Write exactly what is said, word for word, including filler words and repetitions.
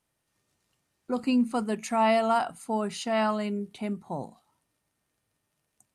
Looking for the trailer for Shaolin Temple